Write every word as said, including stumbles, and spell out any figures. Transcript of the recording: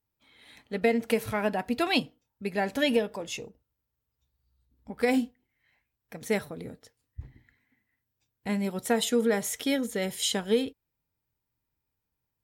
לבין התקף חרדה פתאומי, בגלל טריגר כלשהו. אוקיי? גם זה יכול להיות. אני רוצה שוב להזכיר, זה אפשרי